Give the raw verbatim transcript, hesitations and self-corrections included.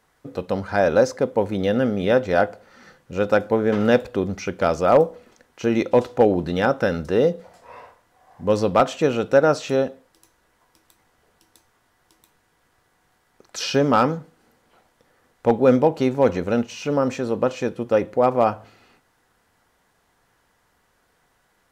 to tą H L S-kę powinienem mijać jak, że tak powiem, Neptun przykazał, czyli od południa tędy, bo zobaczcie, że teraz się trzymam po głębokiej wodzie, wręcz trzymam się, zobaczcie, tutaj pława